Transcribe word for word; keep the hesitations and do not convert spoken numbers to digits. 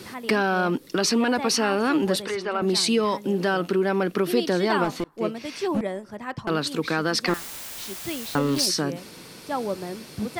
que la setmana passada, després de l'emissió del programa El Profeta de Albacete, a les trucades que els